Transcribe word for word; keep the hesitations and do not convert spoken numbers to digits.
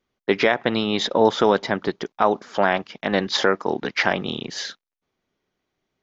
The Japanese also attempted to outflank and encircle the Chinese.